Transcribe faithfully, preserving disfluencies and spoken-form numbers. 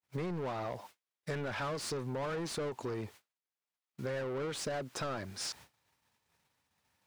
Meanwhile, in the house of Maurice Oakley, there were sad times.